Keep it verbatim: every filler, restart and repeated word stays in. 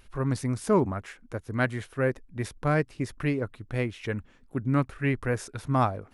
promising so much that the magistrate, despite his preoccupation, could not repress a smile.